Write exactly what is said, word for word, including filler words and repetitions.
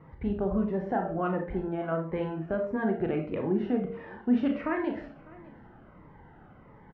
people who just have one opinion on things. That's not a good idea. We should we should try and ex-